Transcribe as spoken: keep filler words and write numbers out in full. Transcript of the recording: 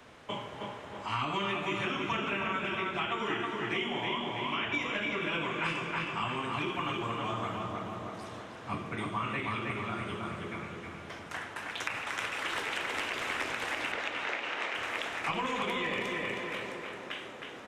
அவனுக்கு ஹெல்ப் பண்றவனுக்கு கடவுள் தெய்வம் மடிய தடிக்க நிலவரம் அவனுக்கு ஹெல்ப் பண்ண போறான். அப்படி மாண்டை மாண்டை அவ்வளவு பெரிய